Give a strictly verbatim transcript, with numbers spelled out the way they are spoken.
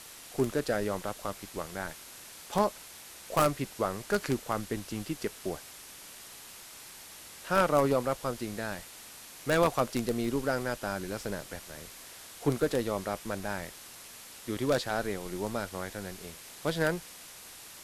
คุณก็จะยอมรับความผิดหวังได้เพราะความผิดหวังก็คือความเป็นจริงที่เจ็บปวดถ้าเรายอมรับความจริงได้แม้ว่าความจริงจะมีรูปร่างหน้าตาหรือลักษณะแบบไหนคุณก็จะยอมรับมันได้อยู่ที่ว่าช้าเร็วหรือว่ามากน้อยเท่านั้นเองเพราะฉะนั้น